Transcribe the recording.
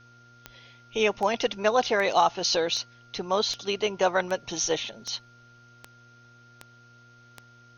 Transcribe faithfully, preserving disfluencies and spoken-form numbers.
He appointed military officers to most leading government positions.